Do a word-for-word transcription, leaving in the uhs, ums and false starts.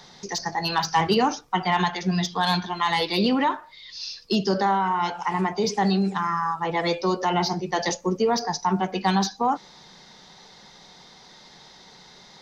que tenim exteriors, perquè ara mateix només poden entrenar a l'aire lliure, i tota, ara mateix tenim uh, gairebé totes les entitats esportives que estan practicant esport.